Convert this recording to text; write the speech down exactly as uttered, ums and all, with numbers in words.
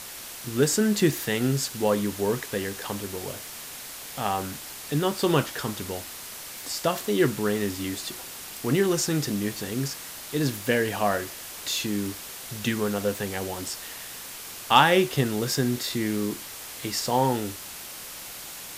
listen to things while you work that you're comfortable with. Um, and not so much comfortable. Stuff that your brain is used to. When you're listening to new things, it is very hard to do another thing at once. I can listen to a song